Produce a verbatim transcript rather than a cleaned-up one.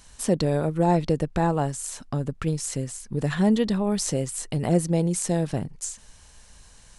ambassador arrived at the palace of the princess with a hundred horses and as many servants.